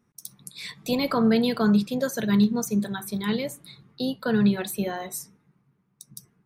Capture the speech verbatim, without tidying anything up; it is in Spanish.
Tiene convenio con distintos organismos internacionales y con universidades.